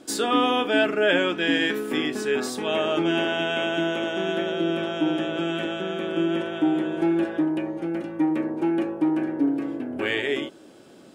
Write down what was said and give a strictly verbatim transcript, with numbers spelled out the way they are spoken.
Så verrò de fisse sua mère.